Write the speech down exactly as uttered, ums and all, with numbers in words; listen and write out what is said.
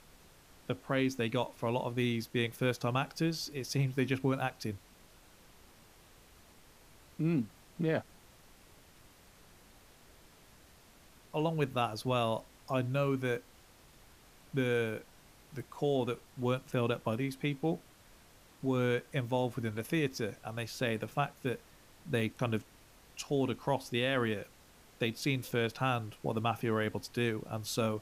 the praise they got for a lot of these being first-time actors, it seems they just weren't acting. Mm, yeah. Along with that as well, I know that the the core that weren't filled up by these people were involved within the theatre, and they say the fact that they kind of toured across the area, they'd seen firsthand what the Mafia were able to do, and so